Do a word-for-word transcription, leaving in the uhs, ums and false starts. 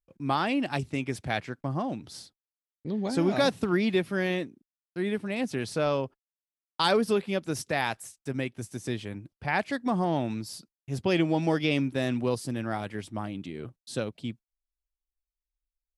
mine, I think, is Patrick Mahomes. Oh, wow. So we've got three different three different answers. So I was looking up the stats to make this decision. Patrick Mahomes has played in one more game than Wilson and Rodgers, mind you. So keep